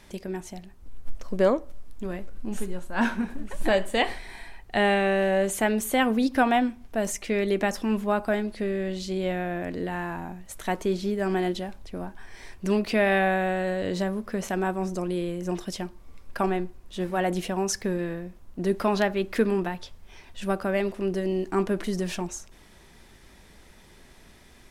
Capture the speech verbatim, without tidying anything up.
T'es commercial. Trop bien. Ouais, on peut dire ça. Ça te sert ? euh, Ça me sert, oui, quand même, parce que les patrons voient quand même que j'ai euh, la stratégie d'un manager, tu vois. Donc, euh, j'avoue que ça m'avance dans les entretiens, quand même. Je vois la différence que de quand j'avais que mon bac. Je vois quand même qu'on me donne un peu plus de chance.